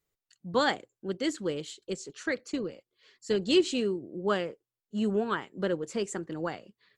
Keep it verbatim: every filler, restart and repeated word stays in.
But with this wish, it's a trick to it. So it gives you what you want, but it would take something away.